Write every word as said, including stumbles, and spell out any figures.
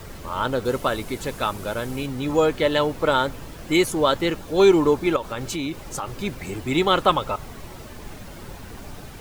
महानगरपालिकेच्या कामगारांनी निवळ केल्या उपरांत ते सुवातेर कोयर उडोवपी लोकांची सामकी भिरभिरी मारता म्हाका.